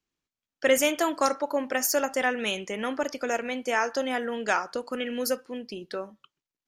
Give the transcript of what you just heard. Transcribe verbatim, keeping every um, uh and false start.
Presenta un corpo compresso lateralmente, non particolarmente alto né allungato, con il muso appuntito.